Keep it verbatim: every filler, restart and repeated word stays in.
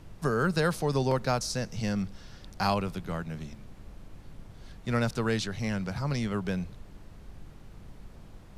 Therefore, the Lord God sent him out of the Garden of Eden. You don't have to raise your hand, but how many of you have ever been